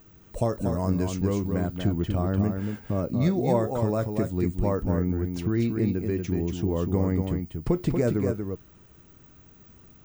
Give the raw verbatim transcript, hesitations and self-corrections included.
partner on this roadmap to retirement. Uh, you are collectively partnering with three individuals who are going to put together a